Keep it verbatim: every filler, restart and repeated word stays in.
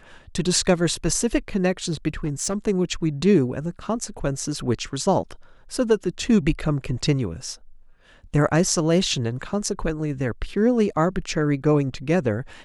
to discover specific connections between something which we do and the consequences which result, so that the two become continuous. Their isolation and consequently their purely arbitrary going together